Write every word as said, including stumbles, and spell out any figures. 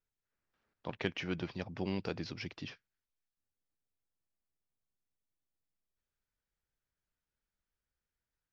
dans lequel tu veux devenir bon, tu as des objectifs.